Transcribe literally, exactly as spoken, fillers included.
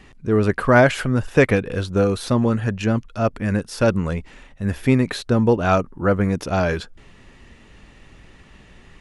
There was a crash from the thicket as though someone had jumped up in it suddenly, and the phoenix stumbled out, rubbing its eyes.